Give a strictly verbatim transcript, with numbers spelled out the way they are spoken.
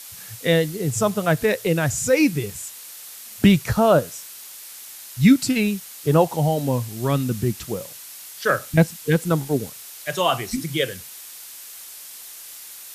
and, and something like that. And I say this because U T and Oklahoma run the Big twelve. Sure. That's that's number one. That's obvious. It's a given.